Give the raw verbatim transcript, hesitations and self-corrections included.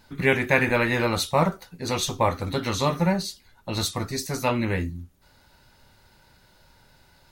El prioritari de la llei de l'esport és el suport en tots els ordres als esportistes d'alt nivell.